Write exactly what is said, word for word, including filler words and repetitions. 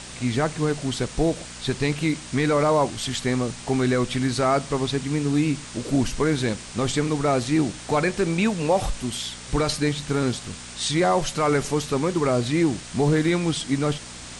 que já que o recurso é pouco, você tem que melhorar o sistema como ele é utilizado para você diminuir o custo. Por exemplo, nós temos no Brasil quarenta mil mortos por acidente de trânsito. Se a Austrália fosse o tamanho do Brasil, morreríamos, e nós